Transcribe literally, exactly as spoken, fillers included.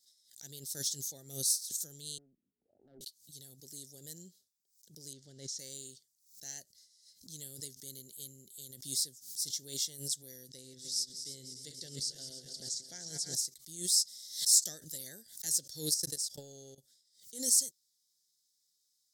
I mean, first and foremost, for me, like, you know, believe women, believe when they say that, you know, they've been in, in, in abusive situations where they've been victims of domestic violence, domestic abuse. Start there, as opposed to this whole innocent